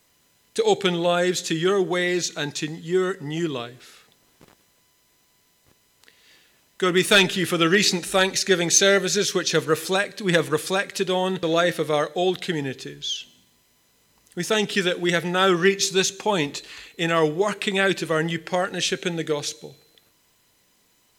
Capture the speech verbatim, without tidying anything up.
to open lives to your ways and to your new life. God, we thank you for the recent Thanksgiving services which have reflect, we have reflected on the life of our old communities. We thank you that we have now reached this point in our working out of our new partnership in the gospel.